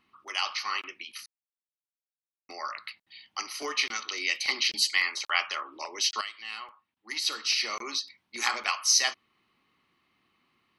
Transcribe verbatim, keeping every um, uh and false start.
without trying to be humoric. Unfortunately, attention spans are at their lowest right now. Research shows you have about seven